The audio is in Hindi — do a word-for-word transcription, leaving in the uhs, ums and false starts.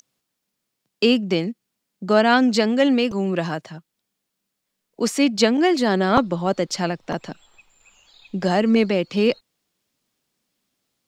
एक दिन गौरांग जंगल में घूम रहा था। उसे जंगल जाना बहुत अच्छा लगता था। घर में बैठे